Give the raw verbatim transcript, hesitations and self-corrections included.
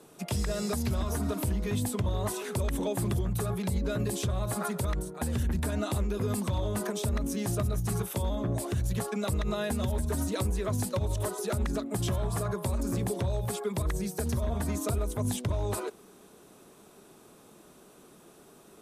Die Kieler in das Glas und dann fliege ich zum Mars. Lauf rauf und runter wie Lieder in den Charts. Und sie tanzt wie keine andere im Raum. Kein Standard, sie ist anders, diese Frau. Sie gibt den anderen einen aus, greif sie an, sie rastet aus. Ich greif sie an, sie sagt mir ciao. Ich sage, warte sie, worauf? Ich bin wach, sie ist der Traum. Sie ist alles, was ich brauch.